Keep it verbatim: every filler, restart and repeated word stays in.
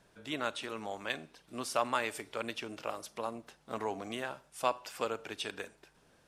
Din acel moment nu s-a mai efectuat niciun transplant în România, fapt fără precedent.